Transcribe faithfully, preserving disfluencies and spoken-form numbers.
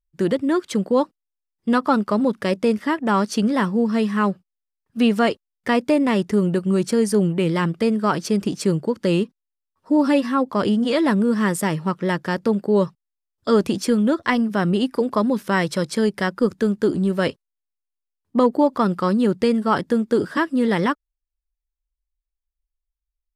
từ đất nước Trung Quốc. Nó còn có một cái tên khác, đó chính là Hu Hay Hao. Vì vậy, cái tên này thường được người chơi dùng để làm tên gọi trên thị trường quốc tế. Hu Hay Hao có ý nghĩa là ngư hà giải hoặc là cá tôm cua. Ở thị trường nước Anh và Mỹ cũng có một vài trò chơi cá cược tương tự như vậy. Bầu cua còn có nhiều tên gọi tương tự khác như là lắc,